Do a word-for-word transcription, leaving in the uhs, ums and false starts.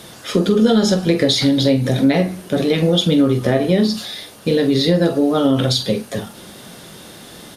Futur de les aplicacions a Internet per llengües minoritàries i la visió de Google al respecte.